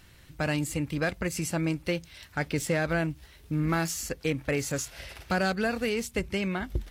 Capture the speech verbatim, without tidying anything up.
para incentivar precisamente a que se abran más empresas. Para hablar de este tema,